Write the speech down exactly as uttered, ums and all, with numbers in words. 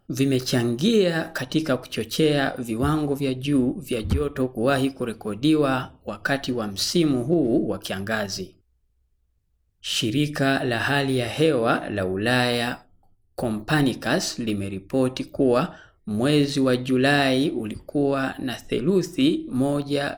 vimechangia katika kuchochea viwango vya juu vya joto kuwahi kurekodiwa wakati wa msimu huu wa kiangazi. Shirika la hali ya hewa la Ulaya Copernicus limeripoti kuwa mwezi wa Julai ulikuwa na theluthi moja